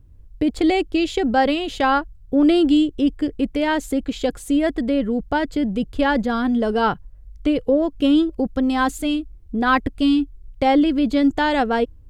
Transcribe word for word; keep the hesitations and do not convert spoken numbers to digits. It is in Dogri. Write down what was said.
पिछले किश ब'रें शा उ'नें गी इक इतिहासिक शख्सियत दे रूपा च दिक्खेआ जान लगा ते ओह् केईं उपन्यासें, नाटकें, टेलीविजन धारावाहिकें